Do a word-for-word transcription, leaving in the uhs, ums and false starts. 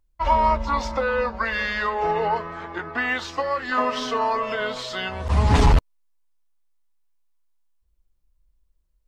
Heart's a stereo, it beats for you, so listen close.